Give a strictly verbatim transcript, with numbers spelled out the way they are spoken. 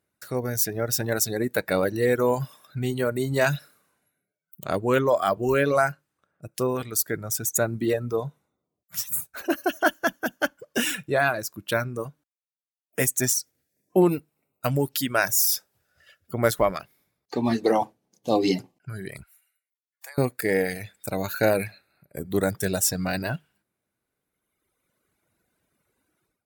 Joven, señor, señora, señorita, caballero, niño, niña, abuelo, abuela, a todos los que nos están viendo, ya escuchando. Este es un Amuki más. ¿Cómo es, Juama? ¿Cómo es, bro? ¿Todo bien? Muy bien. Tengo que trabajar durante la semana.